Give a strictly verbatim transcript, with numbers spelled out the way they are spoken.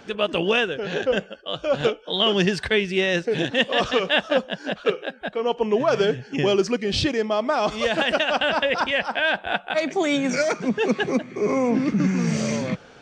about the weather, along with his crazy ass. Coming up on the weather. Yeah. Well, it's looking shit in my mouth. Yeah. Yeah. Hey, please.